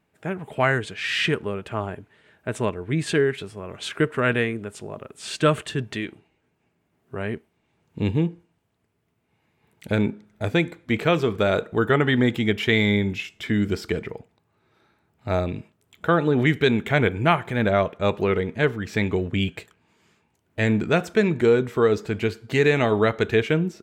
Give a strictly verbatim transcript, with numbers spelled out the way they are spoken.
that requires a shitload of time. That's a lot of research. That's a lot of script writing. That's a lot of stuff to do. Right? Mm-hmm. And I think because of that, we're going to be making a change to the schedule. Um, currently, we've been kind of knocking it out, uploading every single week. And that's been good for us to just get in our repetitions